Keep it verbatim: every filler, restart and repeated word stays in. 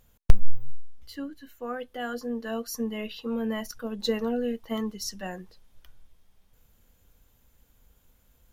Two to four thousand dogs and their human escort generally attend this event.